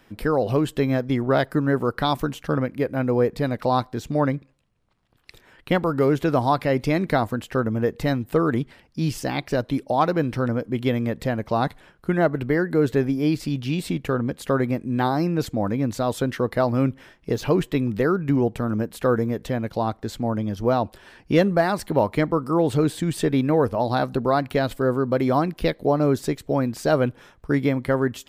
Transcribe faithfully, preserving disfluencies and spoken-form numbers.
Carroll hosting at the Raccoon River Conference Tournament, getting underway at ten o'clock this morning. Kemper goes to the Hawkeye ten Conference Tournament at ten thirty. East Sacs at the Audubon Tournament beginning at ten o'clock. Coon Rapids-Bayard goes to the A C G C Tournament starting at nine this morning, and South Central Calhoun is hosting their dual tournament starting at ten o'clock this morning as well. In basketball, Kemper girls host Sioux City North. I'll have the broadcast for everybody on K E C one oh six point seven. Pre-game coverage